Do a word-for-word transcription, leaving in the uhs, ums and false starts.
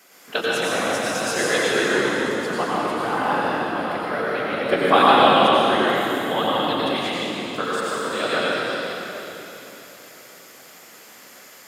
Doesn't seem like it's necessary to remove someone off the ground. You could find out one meditation first or the other.